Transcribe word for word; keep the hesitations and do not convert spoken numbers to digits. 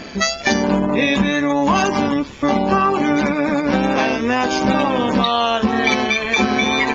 If it wasn't for powder and that stuff.